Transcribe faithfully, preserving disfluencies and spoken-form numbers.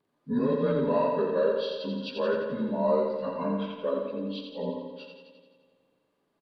Mürben war bereits zum zweiten Mal Veranstaltungsort.